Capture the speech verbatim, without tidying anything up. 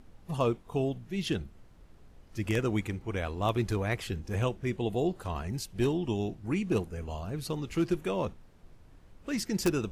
a hope called vision. Together we can put our love into action to help people of all kinds build or rebuild their lives on the truth of God. Please consider the